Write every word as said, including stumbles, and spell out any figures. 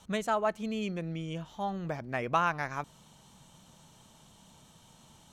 ไม่ทราบว่าที่นี่มันมีห้องแบบไหนบ้างอะครับ